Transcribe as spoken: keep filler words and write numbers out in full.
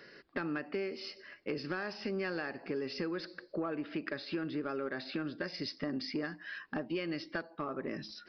Tanmateix, es va assenyalar que les seues qualificacions i valoracions d'assistència havien estat pobres.